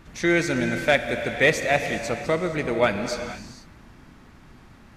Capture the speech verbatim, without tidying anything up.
truism in the fact that the best athletes are probably the ones